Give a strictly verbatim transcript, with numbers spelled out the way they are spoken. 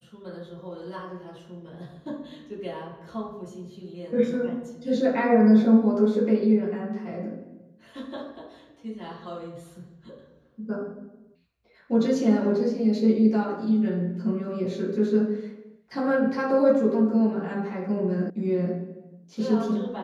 出门的时候我就拉着他出门，就给他康复性训练那种感觉。就是就是 I 人的生活都是被 E 人安排的。听起来好有意思。是的。我之前我之前也是遇到 E 人朋友，也是，就是他们他都会主动跟我们安排，跟我们约，其对啊，实挺就是把